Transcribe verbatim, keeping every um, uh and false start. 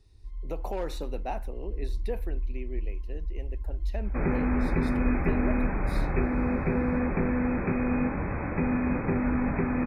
The course of the battle is differently related in the contemporaneous historical records.